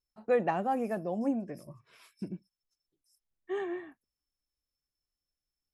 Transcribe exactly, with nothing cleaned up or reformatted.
밖을 나가기가 너무 힘들어.